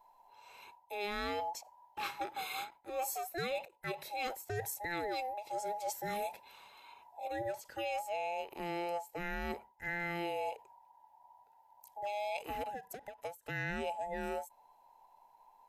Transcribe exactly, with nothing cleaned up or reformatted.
And it's just like, I can't stop smiling because I'm just like, you know what's crazy is that I, we had hooked up with this guy who was